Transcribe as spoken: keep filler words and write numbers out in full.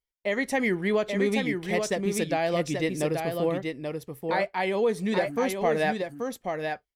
Every time you rewatch a movie, you catch that piece of dialogue you didn't notice before. You didn't notice before. I, I always knew that first part of that. That first part of that